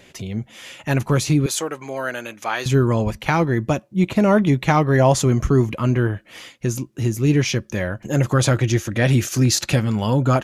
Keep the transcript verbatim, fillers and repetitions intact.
team. And of course, he was sort of more in an advisory role with Calgary, but you can argue Calgary also improved under his his leadership there. And of course, how could you forget? He fleeced Kevin Lowe, got